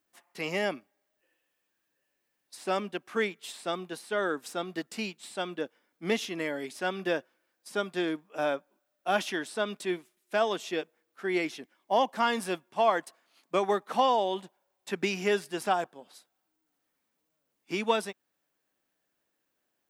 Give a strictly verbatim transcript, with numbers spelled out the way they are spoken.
to Him. Some to preach, some to serve, some to teach, some to missionary, some to some to uh, usher, some to fellowship creation. All kinds of parts, but we're called to be His disciples. He wasn't